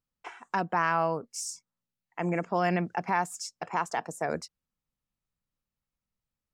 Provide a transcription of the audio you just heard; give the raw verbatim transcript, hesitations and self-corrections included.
about, I'm going to pull in a, a past, a past episode.